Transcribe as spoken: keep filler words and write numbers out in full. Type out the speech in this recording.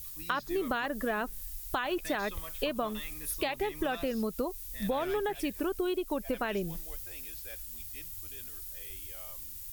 আপনি bar graph, pie chart এবং scatter প্লটের মতো বর্ণনা চিত্র তৈরি করতে পারেন।